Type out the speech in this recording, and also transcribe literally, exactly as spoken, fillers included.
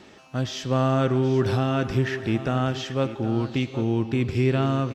अश्वारूढाधिष्ठिताश्वकोटिकोटिभिरावृताः